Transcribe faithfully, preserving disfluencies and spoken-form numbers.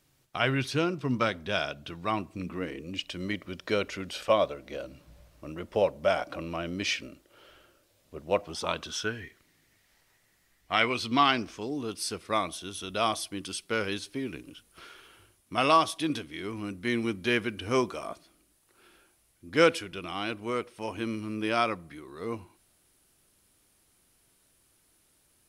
I returned from Baghdad to Rounton Grange to meet with Gertrude's father again and report back on my mission. But what was I to say? I was mindful that Sir Francis had asked me to spare his feelings. My last interview had been with David Hogarth. Gertrude and I had worked for him in the Arab Bureau.